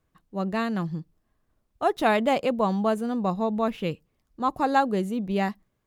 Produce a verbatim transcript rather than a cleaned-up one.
wɔ Ghana ho. O tware dɛ ebɔ mbɔdzen bɔ hɔ bɔhwɛ Makwala guadzibea